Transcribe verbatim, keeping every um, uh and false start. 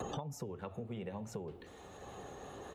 ห้องสูตรครับคุณผู้หญิงในห้องสูตร